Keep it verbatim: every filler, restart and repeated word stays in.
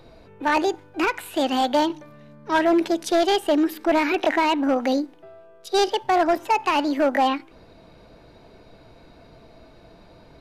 वालिद धक से रह गए और उनके चेहरे से मुस्कुराहट गायब हो गई। चेहरे पर गुस्सा तारी हो गया।